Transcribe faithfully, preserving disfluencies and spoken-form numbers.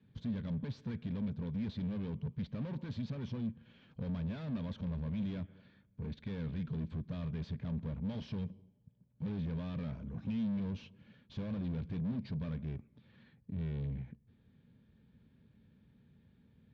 Castilla Campestre, kilómetro diecinueve, autopista norte. Si sales hoy o mañana, vas con la familia, pues qué rico disfrutar de ese campo hermoso. Puedes llevar a los niños, se van a divertir mucho para que... Eh,